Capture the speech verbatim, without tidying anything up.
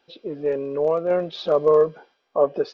is a northern suburb of the